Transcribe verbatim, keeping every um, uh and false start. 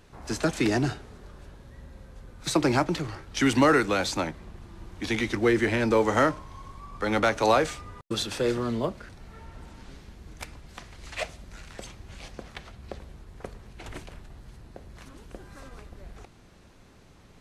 Is that Vienna? Something happened to her? She was murdered last night. You think you could wave your hand over her? Bring her back to life? Do us a favor and look.